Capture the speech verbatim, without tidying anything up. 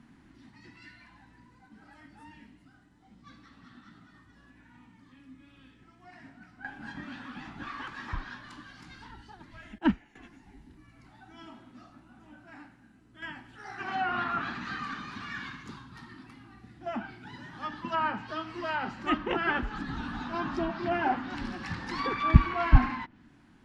I'm blessed, I'm blessed, I'm so blessed, I'm blessed.